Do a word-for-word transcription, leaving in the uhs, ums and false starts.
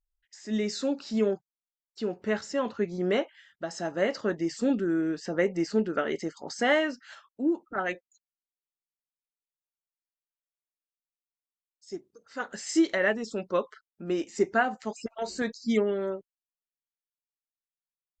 C'est les sons qui ont qui ont percé entre guillemets, bah ça va être des sons de ça va être des sons de variété française ou par ex- c'est enfin si elle a des sons pop, mais c'est pas forcément ceux qui ont